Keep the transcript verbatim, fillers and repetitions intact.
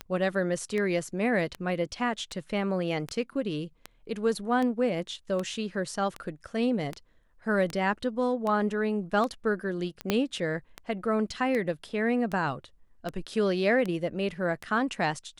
Whatever mysterious merit might attach to family antiquity, it was one which, though she herself could claim it, her adaptable, wandering, Weltbürgerliche nature had grown tired of caring about, a peculiarity that made her a contrast